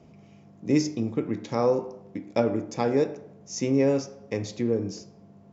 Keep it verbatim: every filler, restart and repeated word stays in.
these include retired uh, retired seniors and students